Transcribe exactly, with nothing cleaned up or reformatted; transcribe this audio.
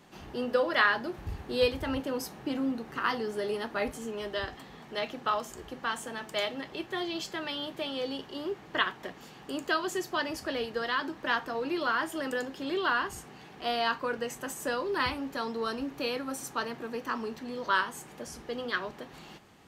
em dourado. E ele também tem uns pirunducalhos ali na partezinha da, né, que, passa, que passa na perna. E a gente também tem ele em prata. Então vocês podem escolher aí dourado, prata ou lilás. Lembrando que lilás é a cor da estação, né? Então do ano inteiro vocês podem aproveitar muito lilás, que tá super em alta.